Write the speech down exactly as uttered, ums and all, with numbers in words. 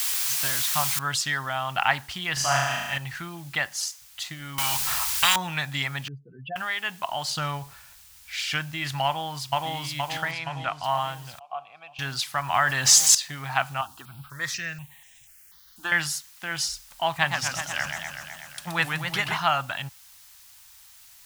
There's controversy around I P assignment and who gets to own the images that are generated, but also should these models models be models, trained models, on models. on images from artists who have not given permission. There's there's all kinds of stuff there. With, with GitHub and